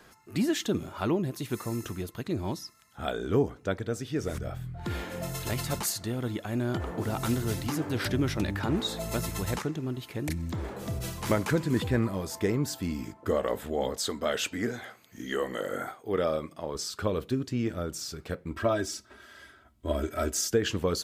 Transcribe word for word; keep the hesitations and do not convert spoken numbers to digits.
Diese Stimme, hallo und herzlich willkommen, Tobias Brecklinghaus. Hallo, danke, dass ich hier sein darf. Vielleicht hat der oder die eine oder andere diese Stimme schon erkannt. Ich weiß nicht, woher könnte man dich kennen? Man könnte mich kennen aus Games wie God of War zum Beispiel, Junge, oder aus Call of Duty als Captain Price, als Station Voice